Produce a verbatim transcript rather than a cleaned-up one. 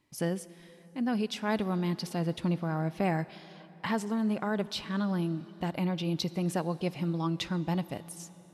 and though he tried to romanticize a twenty-four hour affair, has learned the art of channeling that energy into things that will give him long-term benefits.